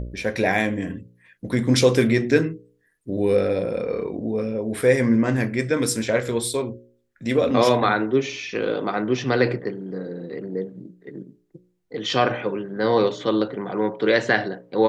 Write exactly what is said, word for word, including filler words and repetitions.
بشكل عام يعني. ممكن يكون شاطر جدا و... و... وفاهم المنهج جدا بس مش عارف يوصله. دي بقى اه ما المشكلة. عندوش ما عندوش ملكة ال... ال... ال... الشرح، وان هو يوصل لك المعلومة بطريقة سهلة. هو